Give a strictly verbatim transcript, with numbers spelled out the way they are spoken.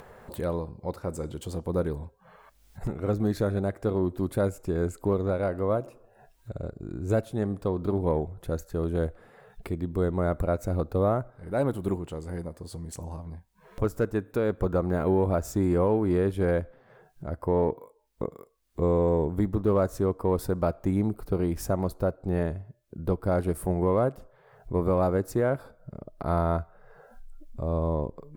Tiaľ odchádzať, že čo sa podarilo. Rozmýšľam, že na ktorú tú časť skôr zareagovať. Začnem tou druhou časťou, že kedy bude moja práca hotová. Dajme tú druhú časť, hej, na to som myslel hlavne. V podstate to je podľa mňa úloha sí í ó, je, že ako o, o, vybudovať si okolo seba tím, ktorý samostatne dokáže fungovať vo veľa veciach a o,